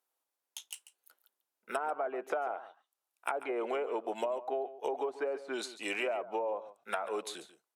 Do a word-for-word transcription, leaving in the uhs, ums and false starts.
N'abalị taa, a ga-enwe okpomọkụ ogo Celsius iri abụọ na otu.